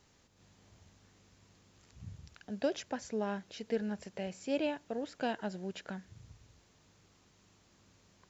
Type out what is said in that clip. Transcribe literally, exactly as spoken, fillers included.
дочь посла четырнадцатая серия русская озвучка